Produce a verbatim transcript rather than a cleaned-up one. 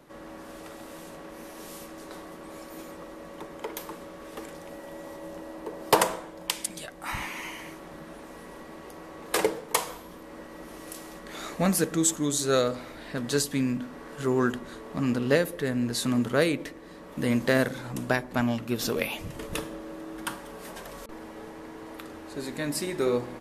Once the two screws uh, have just been rolled, one on the left and this one on the right, the entire back panel gives away. So as you can see, the